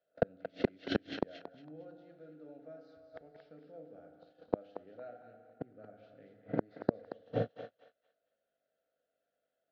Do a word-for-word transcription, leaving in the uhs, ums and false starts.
Młodzi będą Was potrzebować, Waszej rady i Waszej bliskości.